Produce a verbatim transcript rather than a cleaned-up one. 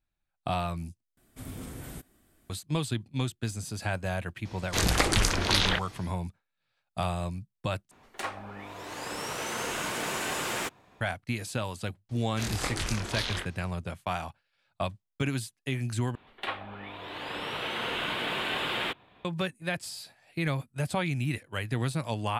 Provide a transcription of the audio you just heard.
Um, was mostly most businesses had that, or people that were doing work from home. Um, but crap, D S L is like one to sixteen seconds to download that file. Uh, but it was exorbitant. But that's, you know, that's all you needed, right? There wasn't a lot